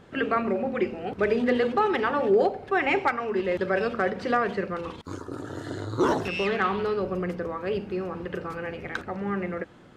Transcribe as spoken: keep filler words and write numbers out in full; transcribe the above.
Lip balm ரொம்ப பிடிக்கும். But இந்த லிப் பாம் என்னால ஓப்பனே பண்ண முடியல. இது பாருங்க கடிச்சுலாம் வச்சிருப்பேன். எப்பவுமே ராம் தான் வந்து ஓப்பன் பண்ணி தருவாங்க. இப்பயும் வந்துட்டு இருக்காங்கன்னு நினைக்கிறேன். கமான் என்னோட